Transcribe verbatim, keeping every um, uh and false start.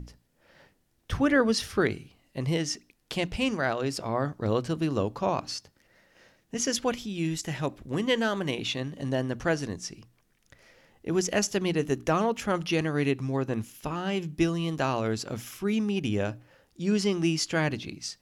Twitter was free, and his campaign rallies are relatively low cost. This is what he used to help win a nomination and then the presidency. It was estimated that Donald Trump generated more than five billion dollars of free media using these strategies.